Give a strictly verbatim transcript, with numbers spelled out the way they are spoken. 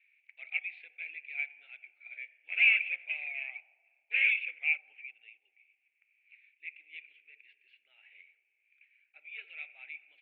और अब इससे पहले की आयत में आ चुका है वला शफा, कोई शफाअत मुफीद नहीं होगी। लेकिन ये उसमें एक इस्तिस्ना है। अब ये जरा बारीक